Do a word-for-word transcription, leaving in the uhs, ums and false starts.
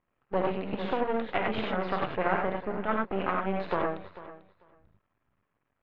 that it installs additional software that could not be uninstalled.